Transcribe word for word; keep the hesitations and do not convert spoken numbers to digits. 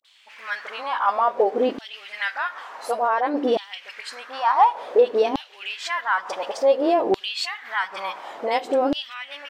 मुख्यमंत्री ने अम्मा पोखरी परियोजना का शुभारंभ किया है। तो किसने किया है? ये किया है उड़ीसा राज्य ने। किसने किया? उड़ीसा राज्य ने। नेक्स्ट होगी हाल ही में